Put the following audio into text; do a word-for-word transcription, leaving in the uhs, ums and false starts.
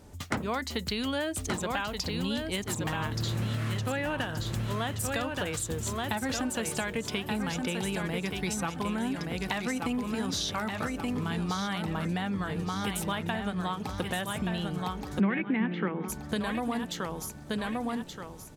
Your to-do list is Your about to meet its match. Toyota, let's Toyota. go places. Let's Ever go since places. I started taking Ever my daily omega three supplement, everything supplement, feels sharper. Everything my mind, my memory. My it's like I've unlocked the it's best like me. Nordic Naturals, the number one naturals, the number one naturals.